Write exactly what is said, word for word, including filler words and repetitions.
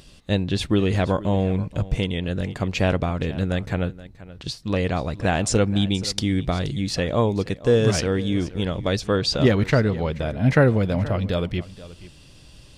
and just really have our own opinion and then come chat about it and then kind of just lay it out like that instead of me being skewed by you say, oh, look at this, right. or you, you know, vice versa. Yeah, we try to avoid that. And I try to avoid that when talking to other people.